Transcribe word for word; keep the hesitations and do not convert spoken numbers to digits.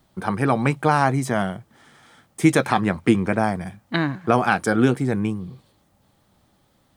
ทำให้เราไม่กล้าที่จะที่จะทำอย่างปิงก็ได้นะเราอาจจะเลือกที่จะนิ่ง